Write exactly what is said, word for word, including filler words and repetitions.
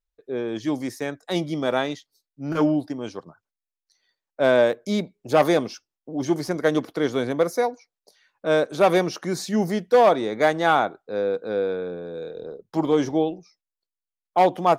uh, Gil Vicente em Guimarães na última jornada. Uh, e já vemos, o Gil Vicente ganhou por três a dois em Barcelos. Uh, já vemos que se o Vitória ganhar uh, uh, por dois golos, automaticamente